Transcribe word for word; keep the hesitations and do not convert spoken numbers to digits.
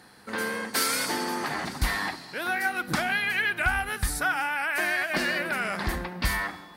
I gotta pay down inside.